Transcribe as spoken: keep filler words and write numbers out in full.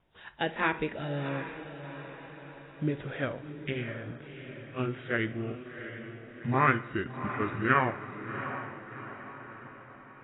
a topic of mental health and unstable mindsets, because now